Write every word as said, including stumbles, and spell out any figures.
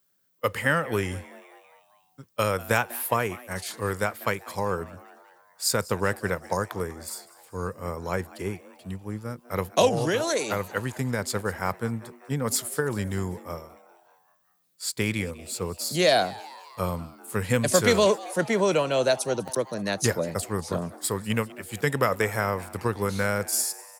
Apparently, uh, that fight actually or that fight card set the record at Barclays for a live gate. Can you believe that? Out of Oh, all the really? out of everything that's ever happened, you know, it's a fairly new, uh, stadium, so it's Yeah. um, for him And for to people for people who don't know, that's where the Brooklyn Nets Yeah, play, that's where the so Brook so, you know, if you think about it, they have the Brooklyn Nets,